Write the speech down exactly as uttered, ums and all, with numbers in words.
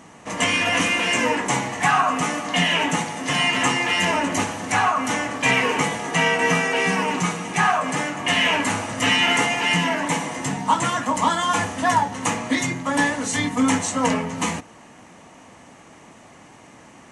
Store.